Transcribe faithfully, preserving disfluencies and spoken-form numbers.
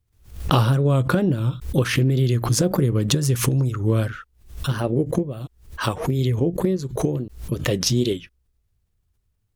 Aha Rwakana oshemereire kuza kureeba Joseph omu irwariro ahabw'okuba hahwireho okwezi kwona otagiireyo.